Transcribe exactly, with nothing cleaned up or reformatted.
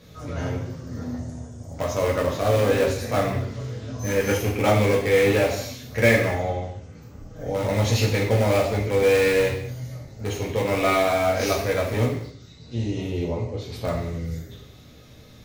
Ha pasado lo que ha pasado, ellas están eh, reestructurando lo que ellas creen o, o no se sienten cómodas dentro de, de su entorno en la, en la federación y bueno, pues están